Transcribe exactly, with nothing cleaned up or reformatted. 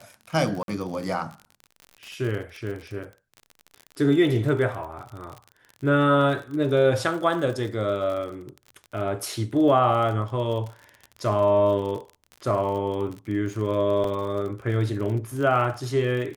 泰国这个国家。是是是，这个愿景特别好啊啊！那那个相关的这个呃起步啊，然后找找比如说朋友一起融资啊，这些